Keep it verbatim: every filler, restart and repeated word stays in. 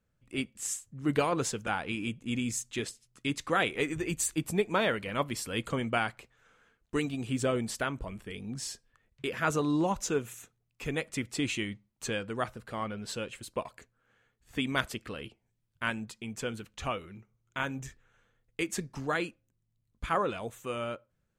it's regardless of that, it, it is just it's great. It, it's it's Nick Meyer again, obviously coming back, bringing his own stamp on things. It has a lot of connective tissue to The Wrath of Khan and The Search for Spock, thematically and in terms of tone, and it's a great parallel for